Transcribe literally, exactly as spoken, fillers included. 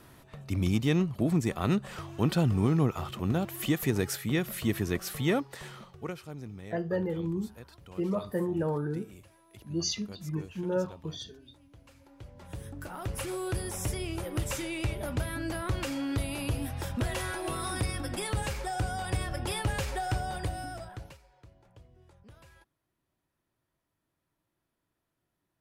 Die Medien rufen Sie an unter null null achthundert vier vier sechs vier vier vier sechs vier oder schreiben Sie eine Mail. Alba Merini est morte à Milan le des suites d'une tumeur osseuse.